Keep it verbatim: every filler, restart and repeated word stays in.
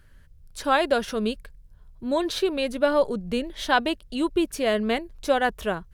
ছয় দশমিক মুন্সি মেজবাহ উদ্দিন সাবেক ইউপি চেয়ারম্যান চরআত্রা